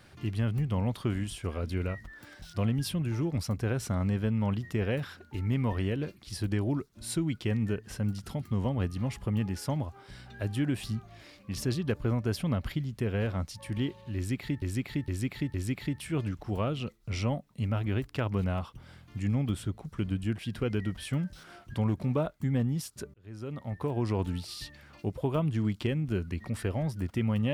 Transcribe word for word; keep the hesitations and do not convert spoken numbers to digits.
et bienvenue dans l'entrevue sur Radiola. Dans l'émission du jour, on s'intéresse à un événement littéraire et mémoriel qui se déroule ce week-end, samedi trente novembre et dimanche premier décembre, à Dieulefit. Il s'agit de la présentation d'un prix littéraire intitulé « Les écrits, les écrits, les écrits, les écritures du courage, Jean et Marguerite Carbonard », du nom de ce couple de Dieulefitois d'adoption, dont le combat humaniste résonne encore aujourd'hui. Au programme du week-end, des conférences, des témoignages,